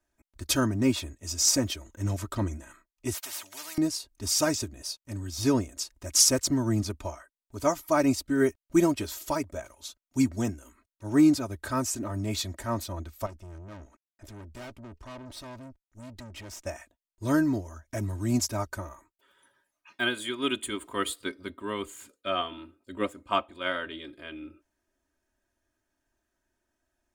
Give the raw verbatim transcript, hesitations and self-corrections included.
Determination is essential in overcoming them. It's this willingness, decisiveness, and resilience that sets Marines apart. With our fighting spirit, we don't just fight battles, we win them. Marines are the constant our nation counts on to fight the unknown. And through adaptable problem solving, we do just that. Learn more at marines dot com. And as you alluded to, of course, the, the growth um, the growth in popularity and, and